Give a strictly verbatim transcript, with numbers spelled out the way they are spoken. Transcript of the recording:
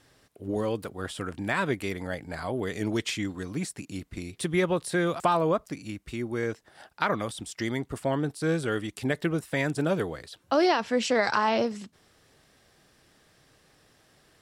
world that we're sort of navigating right now, in which you released the E P, to be able to follow up the E P with, I don't know, some streaming performances, or have you connected with fans in other ways? Oh, yeah, for sure. I've